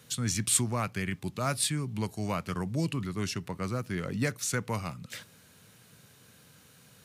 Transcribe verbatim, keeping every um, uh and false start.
зіпсувати репутацію, блокувати роботу для того, щоб показати, як все погано.